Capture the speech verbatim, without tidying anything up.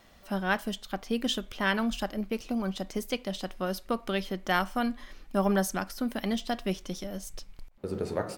Referat für strategische Planung, Stadtentwicklung und Statistik der Stadt Wolfsburg berichtet davon, warum das Wachstum für eine Stadt wichtig ist. Also das Wachstum